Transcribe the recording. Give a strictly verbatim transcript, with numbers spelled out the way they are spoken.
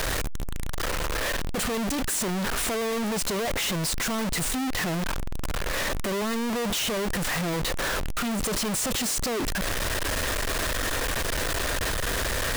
But when Dixon, following his directions, tried to feed her, the languid shake of head proved that in such a state